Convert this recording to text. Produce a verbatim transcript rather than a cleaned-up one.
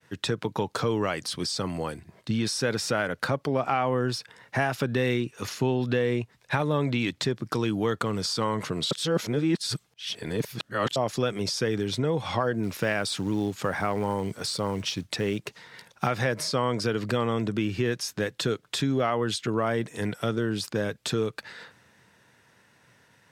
your typical co-writes with someone? Do you set aside a couple of hours, half a day, a full day? How long do you typically work on a song from surface? And if off, let me say there's no hard and fast rule for how long a song should take. I've had songs that have gone on to be hits that took two hours to write and others that took